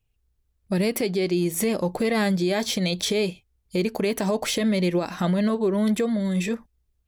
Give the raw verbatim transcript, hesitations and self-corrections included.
Oretegyerize oku erangi ya kinekye erikureetaho okushemererwa hamwe n'oburungi omu nju?